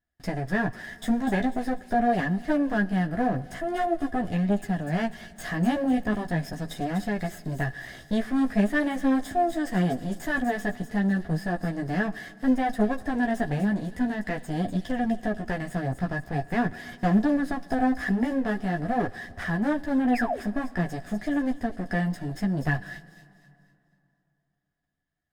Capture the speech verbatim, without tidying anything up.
되고요. 중부 내륙고속도로 양평 방향으로 창녕 부근 일, 이 차로에 장애물이 떨어져 있어서 주의하셔야겠습니다. 이후 괴산에서 충주 사이 이 차로에서 비탈면 보수하고 있는데요. 현재 조국터널에서 매연 이 터널까지 이 킬로미터 구간에서 여파받고 있고요. 영동고속도로 강릉 방향으로 반월터널에서 구곡까지 구 킬로미터 구간 정체입니다.